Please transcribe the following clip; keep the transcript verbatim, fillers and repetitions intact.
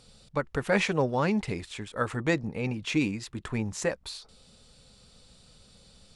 But professional wine tasters are forbidden any cheese between sips.